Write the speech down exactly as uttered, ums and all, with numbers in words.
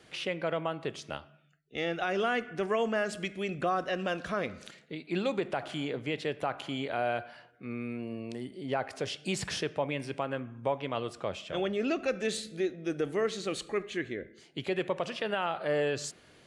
Księga romantyczna. And I like the romance between God and mankind. I, i lubię taki, wiecie, taki e, mm, jak coś iskrzy pomiędzy Panem Bogiem a ludzkością. And when you look at this, the, the, the verses of scripture here. I kiedy popatrzycie na e,